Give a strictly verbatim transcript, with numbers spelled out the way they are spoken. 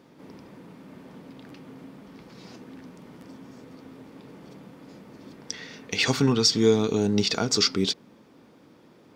Ich hoffe nur, dass wir äh, nicht allzu spät